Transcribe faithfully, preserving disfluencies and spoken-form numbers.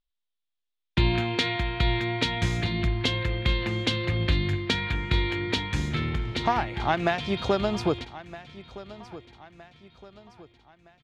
Hi, I'm Matthew Clemens with I'm Matthew Clemens with I'm Matthew Clemens with I'm Matthew